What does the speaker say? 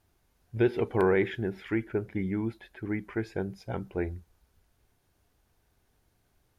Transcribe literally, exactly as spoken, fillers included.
This operation is frequently used to represent sampling.